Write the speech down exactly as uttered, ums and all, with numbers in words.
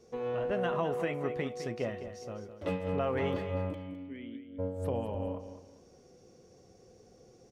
And then that whole thing repeats again. So low E, three, four.